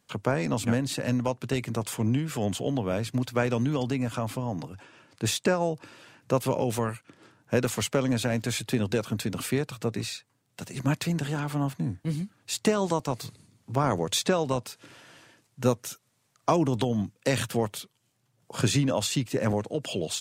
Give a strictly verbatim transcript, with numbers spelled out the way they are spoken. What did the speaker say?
en als ja. mensen. En wat betekent dat voor nu, voor ons onderwijs? Moeten wij dan nu al dingen gaan veranderen? Dus stel dat we over, hè, de voorspellingen zijn tussen twintig dertig en twintig veertig, dat is, dat is maar twintig jaar vanaf nu. Mm-hmm. Stel dat dat waar wordt. Stel dat, dat ouderdom echt wordt gezien als ziekte en wordt opgelost.